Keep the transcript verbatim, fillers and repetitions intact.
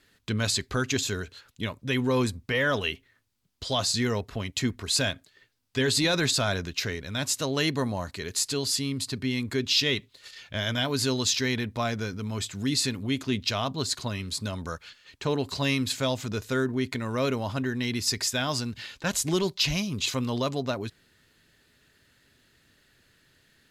domestic purchasers, you know, they rose barely plus zero point two percent. There's the other side of the trade, and that's the labor market. It still seems to be in good shape. And that was illustrated by the, the most recent weekly jobless claims number. Total claims fell for the third week in a row to one hundred eighty-six thousand. That's little change from the level that was